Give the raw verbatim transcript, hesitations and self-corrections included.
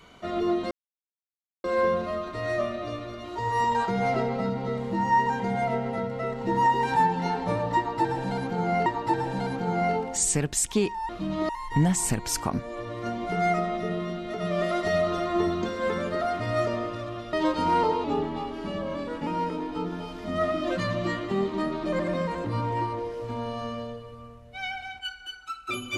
Srpski na srpskom.